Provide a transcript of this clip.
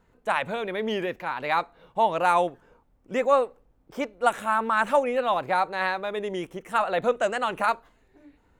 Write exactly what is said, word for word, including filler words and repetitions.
จ่ายเพิ่มเนี่ยไม่มีเด็ดขาดนะครับห้องของเราเรียกว่าคิดราคามาเท่านี้ตลอดครับนะฮะไม่ได้มีคิดค่าอะไรเพิ่มเติมแน่นอนครับ